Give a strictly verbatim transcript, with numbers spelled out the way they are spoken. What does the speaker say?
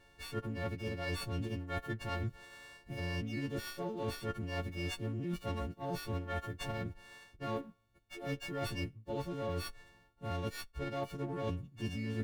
Circumnavigate icon in record time. And you just follow circumnavigation new command also in record time. Now, try correctly both of those. Uh, let's put it out for the world. Did you